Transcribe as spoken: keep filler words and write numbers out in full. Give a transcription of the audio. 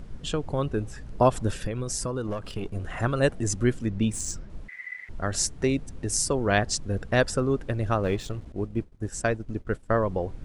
Special content of the famous soliloquy in Hamlet is briefly this. Our state is so wretched that absolute annihilation would be decidedly preferable